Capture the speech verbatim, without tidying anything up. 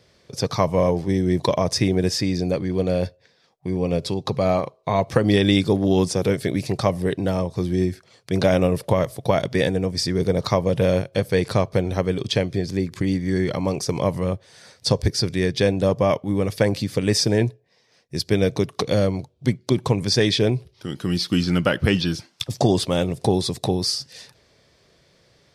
to cover. We we've got our team of the season that we wanna we wanna talk about. Our Premier League awards. I don't think we can cover it now because we've been going on for quite for quite a bit, and then obviously we're gonna cover the F A Cup and have a little Champions League preview amongst some other topics of the agenda. But we want to thank you for listening. It's been a good, um, big, good conversation. Can we, can we squeeze in the back pages? Of course, man. Of course, of course.